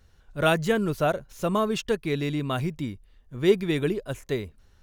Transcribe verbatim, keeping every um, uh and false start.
राज्यांनुसार समाविष्ट केलेली माहिती वेगवेगळी असते.